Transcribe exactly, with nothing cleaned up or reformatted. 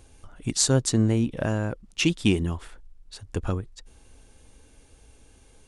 "It's certainly uh, cheeky enough," said the poet.